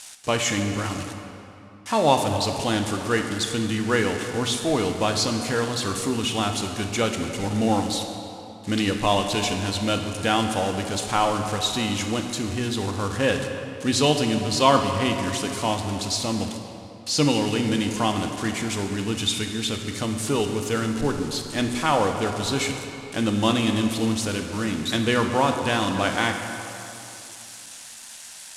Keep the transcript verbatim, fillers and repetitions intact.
by Shane Browning. How often has a plan for greatness been derailed or spoiled by some careless or foolish lapse of good judgment or morals? Many a politician has met with downfall because power and prestige went to his or her head, resulting in bizarre behaviors that caused them to stumble. Similarly, many prominent preachers or religious figures have become filled with their importance and power of their position, and the money and influence that it brings, and they are brought down by act